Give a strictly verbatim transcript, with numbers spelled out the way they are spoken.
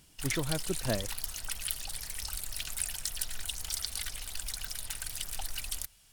we shall have to pay.